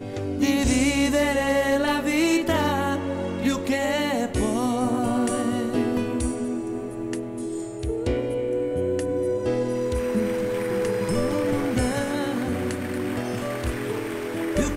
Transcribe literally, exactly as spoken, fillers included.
Dividere la vita più che puoi.